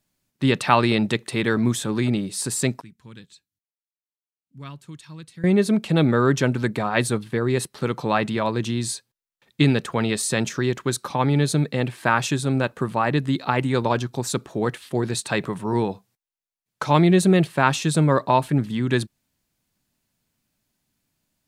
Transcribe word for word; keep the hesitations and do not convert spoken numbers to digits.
The Italian dictator Mussolini succinctly put it. While totalitarianism can emerge under the guise of various political ideologies, in the twentieth century it was communism and fascism that provided the ideological support for this type of rule. Communism and fascism are often viewed as